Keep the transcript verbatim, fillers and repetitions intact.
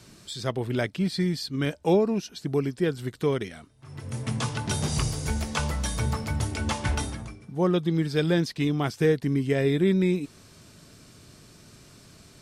στις αποφυλακίσεις με όρους στην πολιτεία της Βικτόρια. Βόλοντιμιρ Ζελένσκι, είμαστε έτοιμοι για ειρήνη.